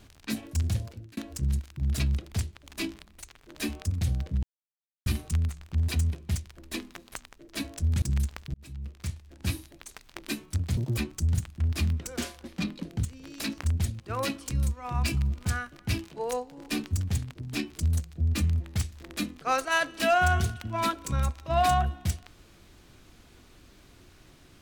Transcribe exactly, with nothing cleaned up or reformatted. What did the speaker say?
Don't you rock my boat, 'cause I don't want my boat